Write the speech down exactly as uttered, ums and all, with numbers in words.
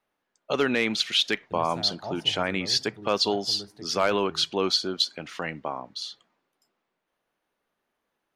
Other names for stick bombs include Chinese stick puzzles, xylo explosives, and frame bombs.